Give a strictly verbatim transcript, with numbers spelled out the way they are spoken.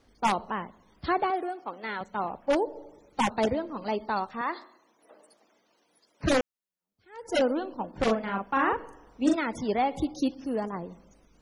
ต่อไปถ้าได้เรื่องของ now ต่อปุ๊บต่อไปเรื่องของอะไรต่อคะ pronoun ถ้าเจอเรื่องของ pronoun ปั๊บวินาทีแรกที่คิดคืออะไร